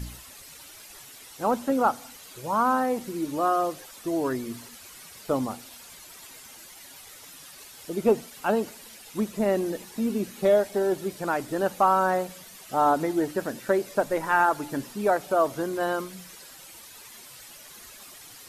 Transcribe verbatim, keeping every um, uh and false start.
Now I want you to think about, why do we love stories so much? Well, because I think we can see these characters, we can identify uh, maybe with different traits that they have, we can see ourselves in them.